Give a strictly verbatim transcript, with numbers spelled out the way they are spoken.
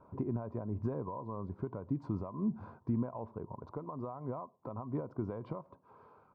die Inhalte ja nicht selber, sondern sie führt halt die zusammen, die mehr Aufregung haben. Jetzt könnte man sagen, ja, dann haben wir als Gesellschaft